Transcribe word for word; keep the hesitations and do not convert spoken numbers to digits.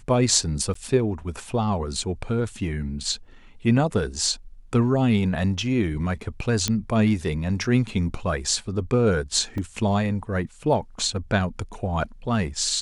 basins are filled with flowers or perfumes. In others, the rain and dew make a pleasant bathing and drinking place for the birds who fly in great flocks about the quiet place.